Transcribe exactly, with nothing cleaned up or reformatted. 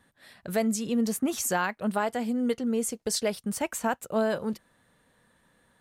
wenn sie ihm das nicht sagt und weiterhin mittelmäßig bis schlechten Sex hat äh, und